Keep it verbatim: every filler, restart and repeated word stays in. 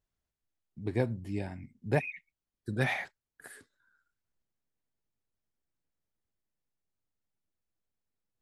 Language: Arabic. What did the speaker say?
بجد يعني ضحك ضحك.